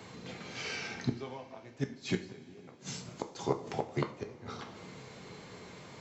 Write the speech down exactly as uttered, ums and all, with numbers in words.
Nous avons arrêté M. Zéline, votre propriétaire.